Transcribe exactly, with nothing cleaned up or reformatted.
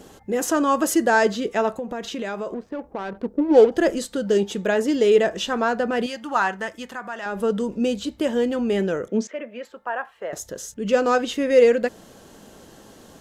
Nessa nova cidade, ela compartilhava o seu quarto com outra estudante brasileira chamada Maria Eduarda e trabalhava do Mediterranean Manor, um serviço para festas. No dia nove de fevereiro da